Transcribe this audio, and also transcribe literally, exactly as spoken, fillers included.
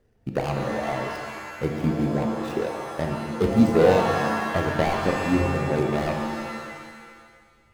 Donner as a Q B one chip. And if he's there as a backup, you can lay down.